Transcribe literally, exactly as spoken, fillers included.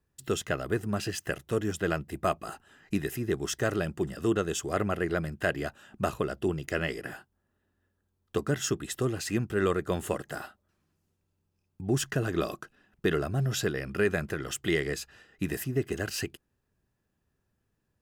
gestos cada vez más estertóreos del antipapa y decide buscar la empuñadura de su arma reglamentaria bajo la túnica negra. Tocar su pistola siempre lo reconforta. Busca la Glock, pero la mano se le enreda entre los pliegues y decide quedarse quieto.